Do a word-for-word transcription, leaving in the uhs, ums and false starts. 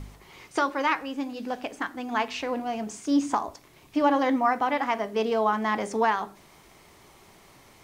So for that reason, you'd look at something like Sherwin-Williams sea salt. If you want to learn more about it, I have a video on that as well.